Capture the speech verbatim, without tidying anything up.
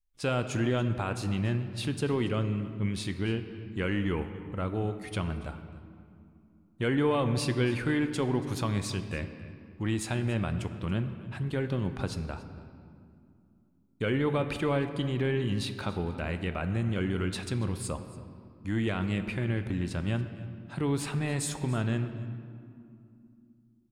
자, 줄리안 바지니는 실제로 이런 음식을 연료라고 규정한다. 연료와 음식을 효율적으로 구성했을 때 우리 삶의 만족도는 한결 더 높아진다. 연료가 필요할 끼니를 인식하고 나에게 맞는 연료를 찾음으로써 유양의 표현을 빌리자면 하루 삼 회 수금하는